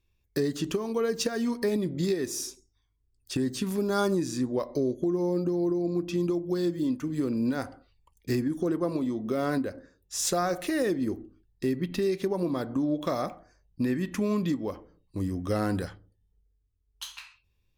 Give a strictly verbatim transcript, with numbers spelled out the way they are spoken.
Ekitongole kya U N B S kye kivunaanyizibwa okulondoola omutindo gw'ebintu byonna ebikolebwa mu Uganda saako ebyo ebiteekebwa mu maduuka ne bitundibwa mu Uganda.